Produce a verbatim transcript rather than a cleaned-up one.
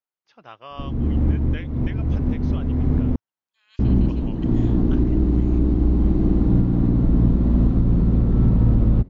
쳐나가고 있는 내, 내가 판택수 아닙니까? 어, 아, 근데